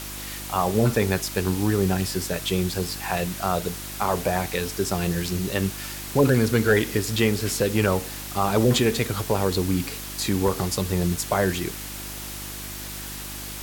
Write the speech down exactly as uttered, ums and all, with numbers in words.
Uh, one thing that's been really nice is that James has had uh, the, our back as designers, and, and one thing that's been great is James has said, you know, uh, I want you to take a couple hours a week to work on something that inspires you.